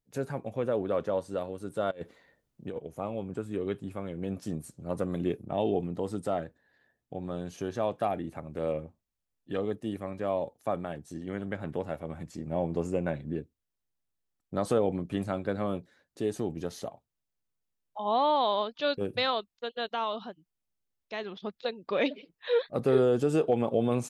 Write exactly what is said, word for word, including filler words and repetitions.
就是他们会在舞蹈教室啊，或是在有，反正我们就是有一个地方有一面镜子，然后在那边练。然后我们都是在我们学校大礼堂的有一个地方叫贩卖机，因为那边很多台贩卖机，然后我们都是在那里练。然后所以我们平常跟他们接触比较少。哦，就对没有真的到很该怎么说正规。啊，对对对，就是我们我们